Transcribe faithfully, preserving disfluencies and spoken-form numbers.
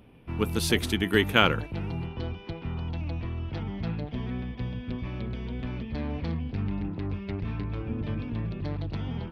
with the sixty degree cutter.